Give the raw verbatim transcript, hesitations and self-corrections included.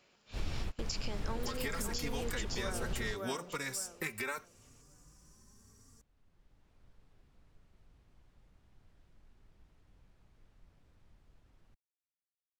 Cualquiera se equivoca y piensa que WordPress es gratis.